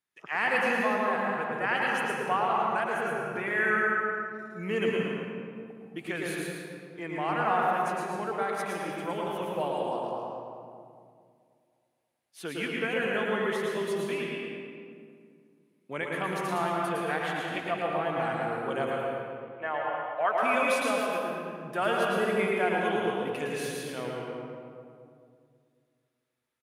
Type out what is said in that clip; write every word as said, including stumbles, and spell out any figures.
additive on that, but that is the bottom, that is the bare minimum. Because in modern offenses, the quarterback's going to be throwing the football a lot. So you better know where you're supposed to be when it comes time to actually pick up a linebacker or whatever. Now, R P O stuff does mitigate that a little bit because, you know,